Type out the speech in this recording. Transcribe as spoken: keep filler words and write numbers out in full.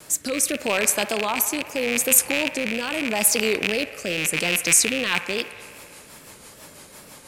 Post reports that the lawsuit claims the school did not investigate rape claims against a student athlete